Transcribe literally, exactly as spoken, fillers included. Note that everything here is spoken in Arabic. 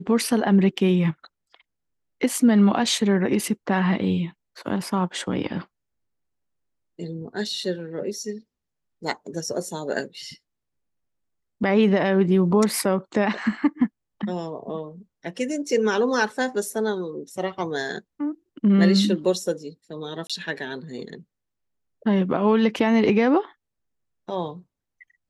البورصة الأمريكية اسم المؤشر الرئيسي بتاعها إيه؟ سؤال صعب شوية. المؤشر الرئيسي. لا، ده سؤال صعب قوي. بعيدة أوي دي وبورصة وبتاع. اه اه اكيد انتي المعلومة عارفاها، بس انا بصراحة ما ماليش في أمم، البورصة دي، فما اعرفش حاجة عنها يعني. طيب أقول لك يعني الإجابة. اه